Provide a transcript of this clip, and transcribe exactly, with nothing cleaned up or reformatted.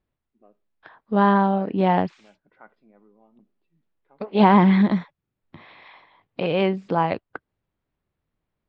but Wow, yes. kind of attracting everyone to come. Yeah. It is like